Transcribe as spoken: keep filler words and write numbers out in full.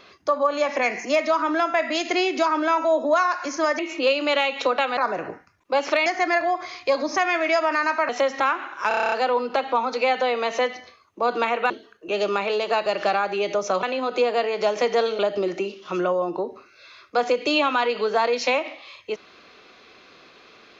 तो बोलिए फ्रेंड्स, ये जो हम लोगों पे बीत रही, जो हम लोगों को हुआ, इस वजह यही मेरा एक छोटा मेरा मेरे को बस फ्रेंड से मेरे को ये गुस्से में वीडियो बनाना पड़ा। मैसेज था, अगर उन तक पहुंच गया तो ये मैसेज बहुत मेहरबानी, ये महल्ले का अगर करा दिए तो सवानी होती, अगर ये जल्द से जल्द गलत मिलती हम लोगों को। बस इतनी हमारी गुजारिश है।